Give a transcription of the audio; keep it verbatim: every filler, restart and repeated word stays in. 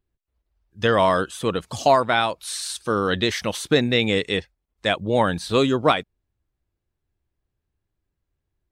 there are sort of carve-outs for additional spending if that warrants. So you're right.